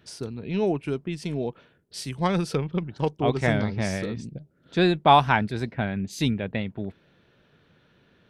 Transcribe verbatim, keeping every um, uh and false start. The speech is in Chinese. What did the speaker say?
生了，因为我觉得毕竟我喜欢的成分比较多的是男生， okay, okay, 就是包含就是可能性的那一部分。